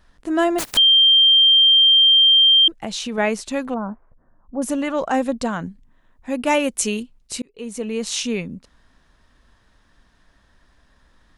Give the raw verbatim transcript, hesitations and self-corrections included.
The moment, as she raised her glass, was a little overdone, her gaiety too easily assumed.